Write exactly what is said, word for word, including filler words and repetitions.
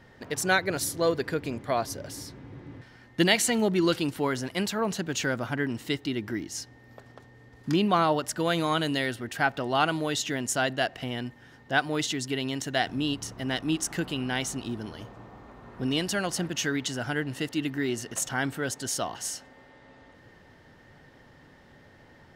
It's not going to slow the cooking process. The next thing we'll be looking for is an internal temperature of one hundred fifty degrees. Meanwhile, what's going on in there is we're trapped a lot of moisture inside that pan. That moisture is getting into that meat, and that meat's cooking nice and evenly. When the internal temperature reaches one hundred fifty degrees, it's time for us to sauce.